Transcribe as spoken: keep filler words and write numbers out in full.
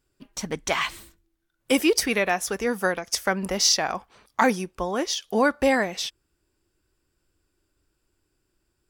to the death. If you tweeted us with your verdict from this show, are you bullish or bearish?